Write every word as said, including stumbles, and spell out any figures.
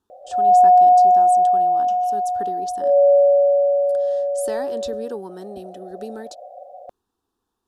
twenty-second, twenty twenty-one, so it's pretty recent. Sarah interviewed a woman named Ruby Martinez.